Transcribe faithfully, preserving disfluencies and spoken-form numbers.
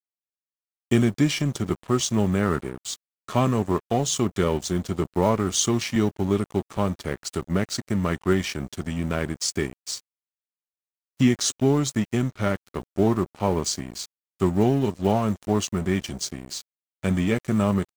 In addition to the personal narratives, Conover also delves into the broader socio-political context of Mexican migration to the United States. He explores the impact of border policies, the role of law enforcement agencies, and the economic